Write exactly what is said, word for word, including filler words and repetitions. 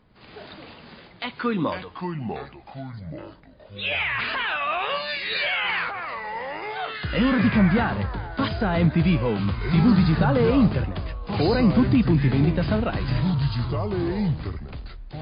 Ecco il modo. Ecco il modo. Ecco il modo. È ora di cambiare. Passa a M T V Home, tivù digitale e internet. Ora in tutti i punti vendita Sunrise. tivù digitale e internet.